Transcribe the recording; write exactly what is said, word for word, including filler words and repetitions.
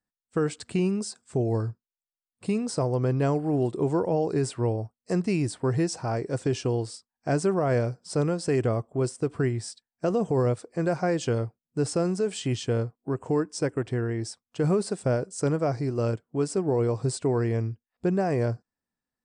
First Kings four. King Solomon now ruled over all Israel, and these were his high officials. Azariah, son of Zadok, was the priest. Elihoreph and Ahijah, the sons of Shisha, were court secretaries. Jehoshaphat, son of Ahilud, was the royal historian. Benaiah,